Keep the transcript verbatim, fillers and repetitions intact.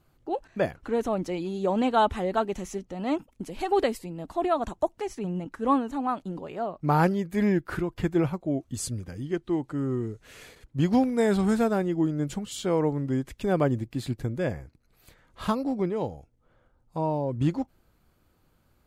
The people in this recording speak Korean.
네. 그래서 이제 이 연애가 발각이 됐을 때는 이제 해고될 수 있는, 커리어가 다 꺾일 수 있는 그런 상황인 거예요. 많이들 그렇게들 하고 있습니다. 이게 또 그 미국 내에서 회사 다니고 있는 청취자 여러분들이 특히나 많이 느끼실 텐데, 한국은요, 어, 미국